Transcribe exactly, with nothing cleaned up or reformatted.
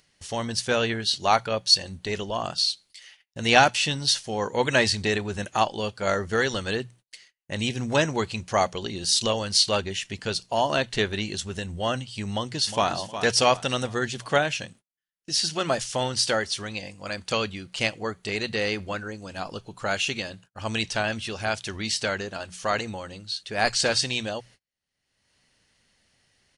performance failures, lockups, and data loss. And the options for organizing data within Outlook are very limited, and even when working properly is slow and sluggish because all activity is within one humongous file that's often on the verge of crashing. This is when my phone starts ringing, when I'm told you can't work day to day wondering when Outlook will crash again, or how many times you'll have to restart it on Friday mornings to access an email.